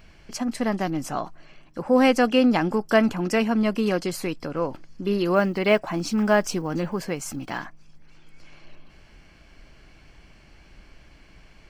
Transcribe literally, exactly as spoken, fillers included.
창출한다면서 호혜적인 양국 간 경제 협력이 이어질 수 있도록 미 의원들의 관심과 지원을 호소했습니다.